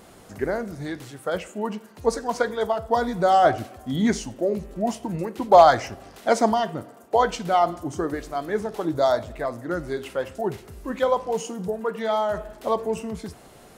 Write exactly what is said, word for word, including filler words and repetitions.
Grandes redes de fast food, você consegue levar qualidade, e isso com um custo muito baixo. Essa máquina pode te dar o sorvete na mesma qualidade que as grandes redes de fast food, porque ela possui bomba de ar, ela possui um sistema